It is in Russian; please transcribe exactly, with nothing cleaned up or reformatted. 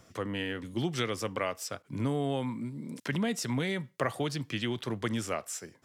глубже разобраться. Но, понимаете, мы проходим период урбанизации.